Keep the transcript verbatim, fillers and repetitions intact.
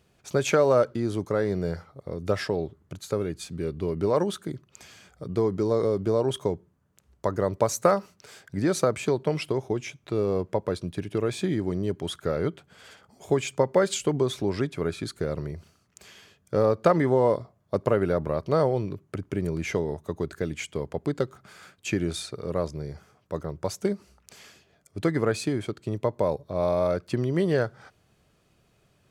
Сначала из Украины дошел, представляете себе, до белорусской, до белорусского погранпоста, где сообщил о том, что хочет попасть на территорию России, его не пускают. Хочет попасть, чтобы служить в российской армии. Там его отправили обратно, он предпринял еще какое-то количество попыток через разные погранпосты. В итоге в Россию все-таки не попал. А, тем не менее,